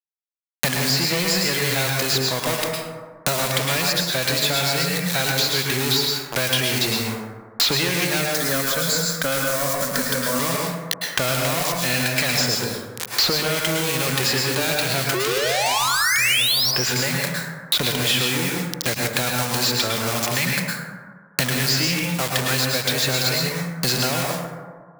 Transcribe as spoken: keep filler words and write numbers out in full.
And we see guys, here we have this pop-up. The optimized battery charging helps reduce battery aging. So here we have three options: turn off until tomorrow, turn off and cancel. So in order to you know disable that, you have to turn off this link. So let me show you. Let me tap on this turn off link, and you will see optimized battery charging is now